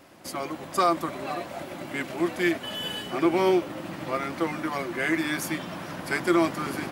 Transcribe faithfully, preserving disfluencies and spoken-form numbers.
చాలా ఉత్సాహంతో ఉన్నారు. మీ పూర్తి అనుభవం వారంతా ఉండి వాళ్ళని గైడ్ చేసి చైతన్యవంతం చేసి